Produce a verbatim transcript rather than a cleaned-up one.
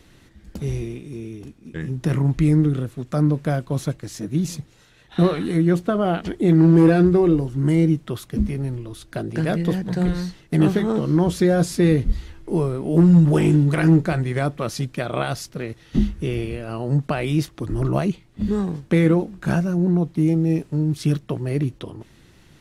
eh, eh, sí. interrumpiendo y refutando cada cosa que se dice. No, yo estaba enumerando los méritos que tienen los candidatos, candidatos. porque en Ajá. efecto no se hace uh, un buen, gran candidato así que arrastre eh, a un país, pues no lo hay. No. Pero cada uno tiene un cierto mérito, ¿no?